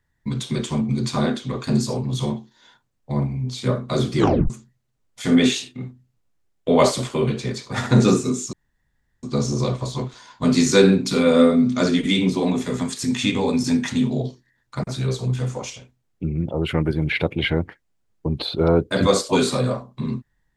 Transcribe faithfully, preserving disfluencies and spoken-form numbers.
mit, mit Hunden geteilt oder kenne es auch nur so. Und ja, also die haben für mich oberste Priorität. Das ist, das ist einfach so. Und die sind, ähm, also die wiegen so ungefähr fünfzehn Kilo und sind kniehoch. Kannst du dir das ungefähr vorstellen? Mhm, also schon ein bisschen stattlicher. Und äh, die, Etwas größer, ja. Hm.